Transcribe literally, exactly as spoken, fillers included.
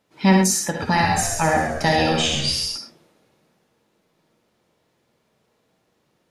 Hence, the plants are dioecious.